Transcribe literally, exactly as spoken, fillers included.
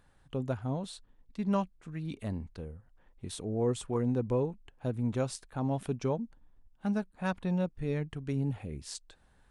of the house did not re-enter. His oars were in the boat, having just come off a job, and the captain appeared to be in haste.